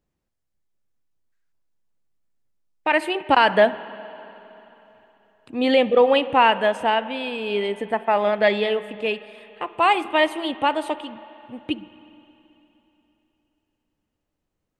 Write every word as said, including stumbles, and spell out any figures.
Parece uma empada. Me lembrou uma empada, sabe? Você tá falando aí, aí eu fiquei. Rapaz, parece uma empada, só que. pi-